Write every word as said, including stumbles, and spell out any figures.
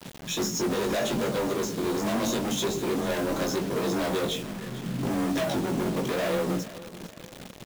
wszyscy delegaci Bratowego, z których znam osobiście, z których miałem okazję porozmawiać, taki wybór popierają.